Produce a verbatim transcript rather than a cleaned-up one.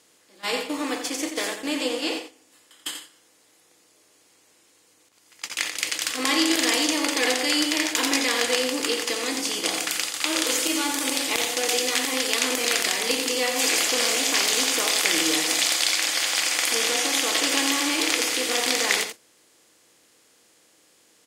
राई को हम अच्छे से तड़कने देंगे। हमारी जो राई है वो तड़क गई है। अब मैं डाल रही हूँ एक चम्मच जीरा और उसके बाद हमें ऐड कर देना है, यहाँ मैंने गार्लिक लिया है, इसको मैंने फाइनली चॉप कर लिया है। हल्का सा सॉटे करना है। उसके बाद मैं डालूँ